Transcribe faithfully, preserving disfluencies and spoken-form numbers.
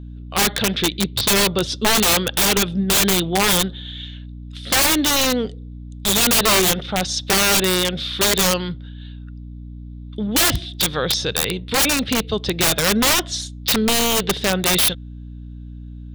our country, e pluribus unum, out of many one, finding unity and prosperity and freedom with diversity, bringing people together. And that's, to me, the foundation.